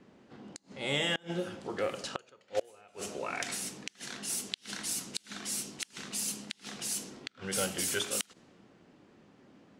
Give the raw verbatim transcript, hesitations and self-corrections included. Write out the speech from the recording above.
And we're going to touch up all that with black. And we're going to do just a